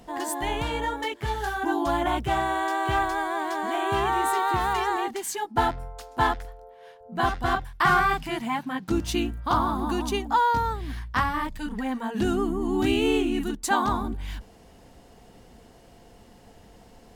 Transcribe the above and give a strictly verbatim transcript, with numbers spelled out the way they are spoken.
cause they don't make a lot of what I got. Ladies, if you feel me, this your bop, bop, bop, bop. I could have my Gucci on, Gucci on. I could wear my Louis Vuitton.